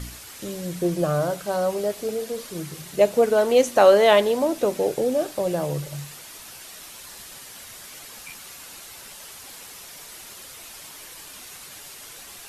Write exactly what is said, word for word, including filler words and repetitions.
Y pues nada, cada una tiene lo suyo. De acuerdo a mi estado de ánimo, toco una o la otra.